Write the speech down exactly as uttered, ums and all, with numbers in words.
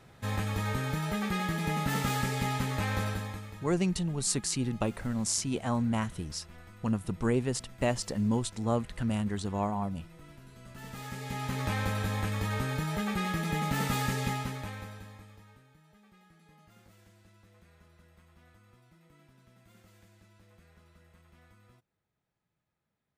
Worthington was succeeded by Colonel C L Matthews, one of the bravest, best, and most loved commanders of our army.